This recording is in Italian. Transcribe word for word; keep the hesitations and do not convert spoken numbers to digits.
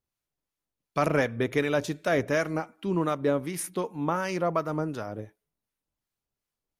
Parrebbe che nella città eterna tu non abbia visto mai roba da mangiare.